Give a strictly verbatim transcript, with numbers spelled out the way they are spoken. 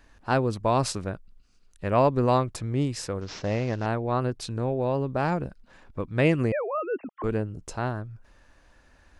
I was boss of it. It all belonged to me, so to say, and I wanted to know all about it. But mainly I wanted to put in the time.